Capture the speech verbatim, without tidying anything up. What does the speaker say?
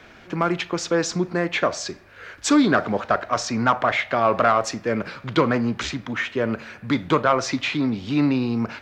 maličko své smutné časy. Co jinak mohl tak asi na paškál bráci ten, kdo není připuštěn, by dodal si čím jiným,